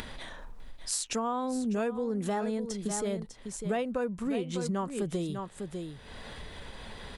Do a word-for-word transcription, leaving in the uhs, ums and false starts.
Strong, noble and valiant, he said, Rainbow Bridge is not for thee.